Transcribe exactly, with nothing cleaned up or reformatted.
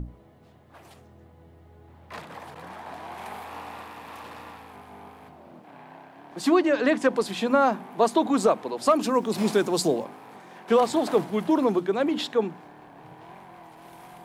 Сегодня лекция посвящена Востоку и Западу, в самом широком смысле этого слова. Философском, культурном, экономическом.